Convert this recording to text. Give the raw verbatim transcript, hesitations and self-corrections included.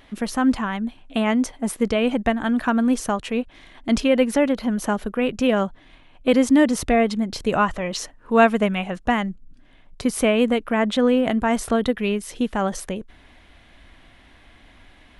for some time, and, as the day had been uncommonly sultry, and he had exerted himself a great deal, it is no disparagement to the authors, whoever they may have been, to say that gradually and by slow degrees he fell asleep.